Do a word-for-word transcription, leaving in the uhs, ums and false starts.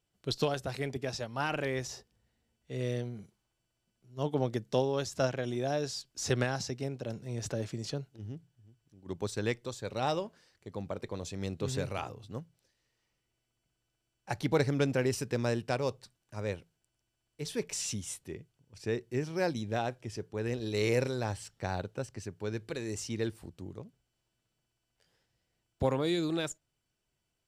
pues toda esta gente que hace amarres, eh, ¿no? Como que todas estas realidades se me hace que entran en esta definición. Uh-huh. Un grupo selecto, cerrado, que comparte conocimientos uh-huh. cerrados, ¿no? Aquí, por ejemplo, entraría este tema del tarot. A ver, ¿eso existe? O sea, ¿es realidad que se pueden leer las cartas, que se puede predecir el futuro? Por medio de unas